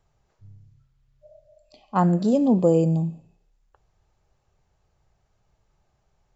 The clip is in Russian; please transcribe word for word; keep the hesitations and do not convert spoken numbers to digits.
ангину бэйну